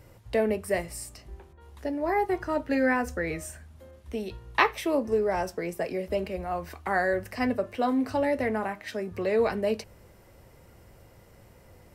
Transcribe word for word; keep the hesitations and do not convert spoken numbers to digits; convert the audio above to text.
don't exist. Then why are they called blue raspberries? The actual blue raspberries that you're thinking of are kind of a plum colour, they're not actually blue, and they